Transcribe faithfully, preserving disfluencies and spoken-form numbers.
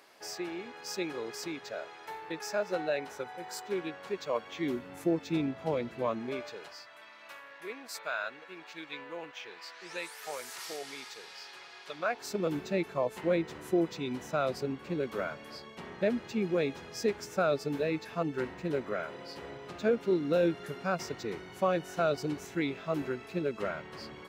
C. Single-seater. It has a length of excluded pitot tube, fourteen point one meters. Wingspan, including launches, is eight point four meters. The maximum takeoff weight, fourteen thousand kilograms. Empty weight, six thousand eight hundred kilograms. Total load capacity, five thousand three hundred kilograms.